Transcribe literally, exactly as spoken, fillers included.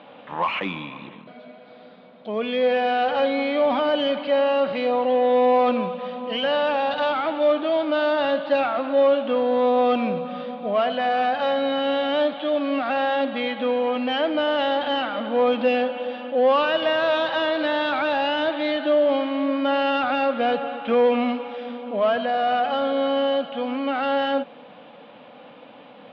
رحيم. قل يا أيها الكافرون لا أعبد ما تعبدون ولا أنتم عابدون ما أعبد ولا أنا عابد ما عبدتم ولا أنتم عابدون